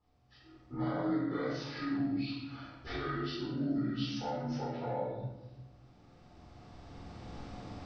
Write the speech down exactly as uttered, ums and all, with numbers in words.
Mary Beth Hughes plays the movie's femme fatale.